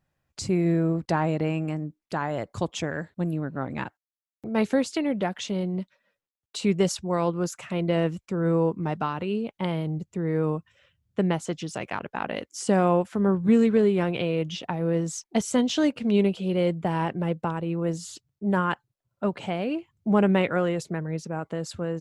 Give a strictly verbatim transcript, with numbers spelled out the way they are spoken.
to dieting and diet culture when you were growing up? My first introduction to this world was kind of through my body and through the messages I got about it. So from a really, really young age, I was essentially communicated that my body was not okay. One of my earliest memories about this was